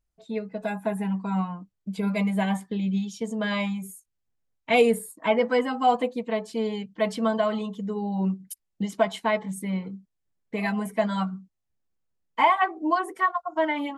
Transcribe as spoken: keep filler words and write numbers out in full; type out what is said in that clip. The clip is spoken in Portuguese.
aqui o que eu tava fazendo com a- de organizar as playlists, mas é isso. Aí depois eu volto aqui para te para te mandar o link do, do Spotify para você pegar música nova. É música nova, né?